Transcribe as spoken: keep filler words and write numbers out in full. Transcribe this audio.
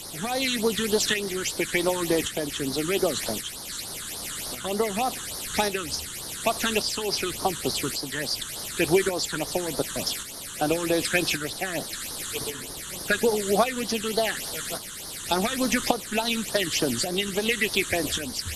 How would you distinguish between old age pensions and widow's pensions? Under what kind of what kind of social compass would suggest that widows can afford the cost and old age pensioners can't? Like, well, why would you do that? And why would you put blind pensions and invalidity pensions